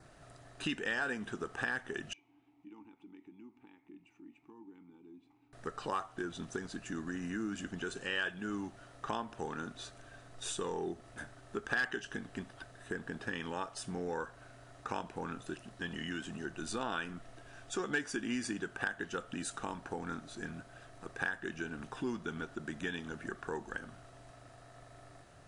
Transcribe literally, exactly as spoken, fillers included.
keep adding to the package. You don't have to make a new package for each program. That is, the clock divs and things that you reuse, you can just add new components. So the package can, can, can contain lots more components that, than you use in your design. So it makes it easy to package up these components in a package and include them at the beginning of your program.